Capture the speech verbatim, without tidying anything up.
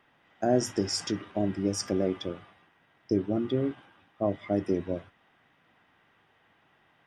As they stood on the escalator, they wondered how high they were.